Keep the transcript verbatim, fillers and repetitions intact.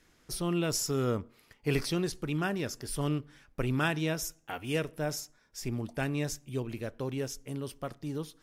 Son las uh, elecciones primarias, que son primarias abiertas, simultáneas y obligatorias en los partidos